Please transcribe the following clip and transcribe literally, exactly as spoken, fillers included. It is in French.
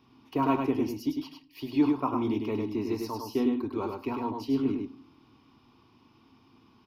caractéristiques figurent parmi les qualités essentielles que doivent garantir les